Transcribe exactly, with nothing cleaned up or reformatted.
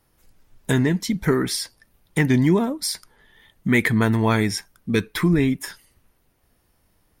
An empty purse and a new house make a man wise, but too late.